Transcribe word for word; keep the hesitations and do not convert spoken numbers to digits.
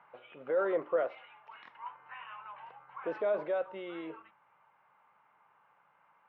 Very impressed. This guy's got the